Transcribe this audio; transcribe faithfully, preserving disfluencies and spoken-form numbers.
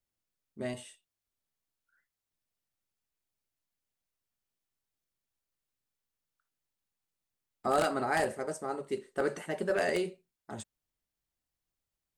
ماشي. اه لا، ما انا عارف، انا بسمع عنه كتير. طب انت احنا كده بقى ايه؟